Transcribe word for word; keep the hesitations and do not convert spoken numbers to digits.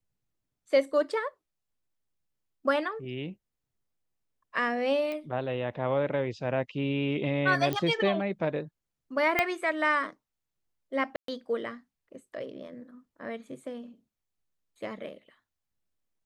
¿Se escucha? Bueno, Y a ver. vale, y acabo de revisar aquí No, en el déjeme sistema ver. y parece... Voy a revisar la, la película que estoy viendo. A ver si se, se arregla.